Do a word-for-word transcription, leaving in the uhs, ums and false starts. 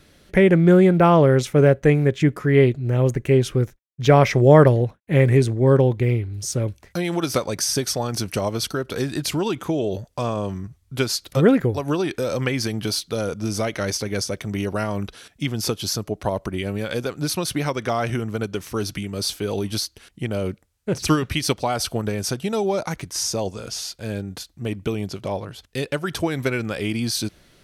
paid a million dollars for that thing that you create. And that was the case with Josh Wardle and his Wordle games. So, I mean, what is that, like six lines of JavaScript? It, it's really cool. Um, just uh, really cool, really uh, amazing. Just uh, the zeitgeist, I guess, that can be around even such a simple property. I mean, it, this must be how the guy who invented the Frisbee must feel. He just, you know, threw a piece of plastic one day and said, you know what, I could sell this, and made billions of dollars. It, every toy invented in the eighties just